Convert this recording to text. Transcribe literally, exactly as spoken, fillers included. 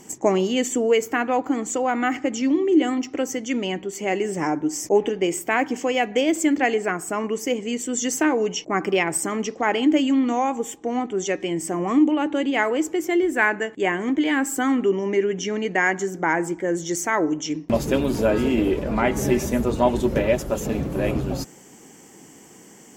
Com isso, o Estado alcançou a marca de um milhão de procedimentos realizados. Outro destaque foi a descentralização dos serviços de saúde, com a criação de quarenta e um novos pontos de atenção ambulatorial especializada e a ampliação do número de unidades básicas de saúde. Nós temos aí mais de seiscentas novas U B S para serem entregues.